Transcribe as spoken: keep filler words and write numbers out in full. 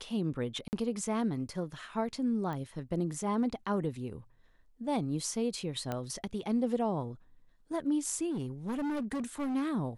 Cambridge and get examined till the heart and life have been examined out of you. Then you say to yourselves at the end of it all, 'Let me see, what am I good for now?'